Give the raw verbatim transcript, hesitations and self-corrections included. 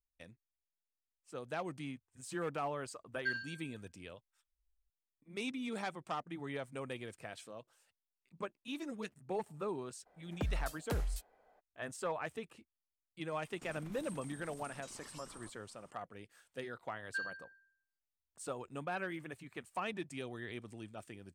in. So that would be zero dollars that you're leaving in the deal. Maybe you have a property where you have no negative cash flow, but even with both of those, you need to have reserves. And so I think, you know, I think at a minimum, you're going to want to have six months of reserves on a property that you're acquiring as a rental. So no matter even if you can find a deal where you're able to leave nothing in the